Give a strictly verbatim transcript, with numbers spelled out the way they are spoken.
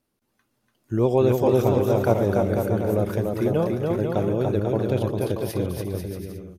Luego de forjar la carrera en el fútbol argentino, recaló en Deportes Concepción.